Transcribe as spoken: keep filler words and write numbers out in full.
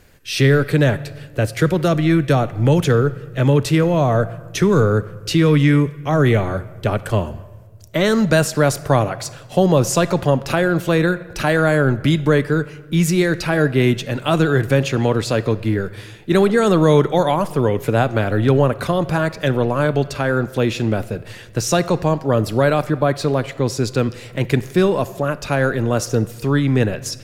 Share Connect. That's w w w dot motor, M O T O R, tourer, T O U R E R dot com. And Best Rest Products, home of Cycle Pump Tire Inflator, Tire Iron Bead Breaker, Easy Air Tire Gauge, and other adventure motorcycle gear. You know, when you're on the road, or off the road for that matter, you'll want a compact and reliable tire inflation method. The Cycle Pump runs right off your bike's electrical system and can fill a flat tire in less than three minutes.